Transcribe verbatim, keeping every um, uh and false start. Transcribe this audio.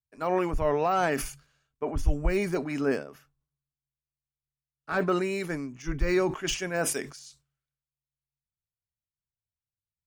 not only with our life, but with the way that we live. I believe in Judeo-Christian ethics.